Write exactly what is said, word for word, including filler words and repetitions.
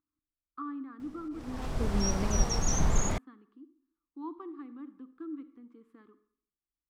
ఆయన అణుబాంబు దురాక్రమణ నిర్ణయానికి ఓపెన్హైమర్ దుఃఖం వ్యక్తం చేశారు.